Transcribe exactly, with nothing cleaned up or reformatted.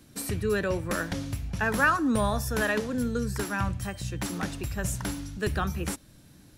to do it over a round mold so that I wouldn't lose the round texture too much because the gum paste.